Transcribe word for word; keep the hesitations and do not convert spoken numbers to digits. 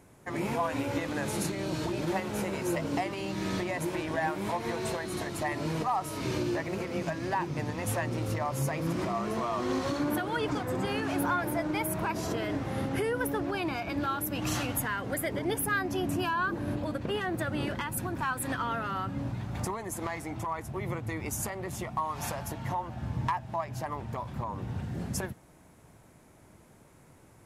Very kindly given us two weekend tickets to any B S B round of your choice to attend. Plus, they're going to give you a lap in the Nissan G T R safety car as well. So all you've got to do is answer this question. Who was the winner in last week's shootout? Was it the Nissan G T R or the B M W S one thousand R R? To win this amazing prize, all you've got to do is send us your answer to com at bike channel dot com. So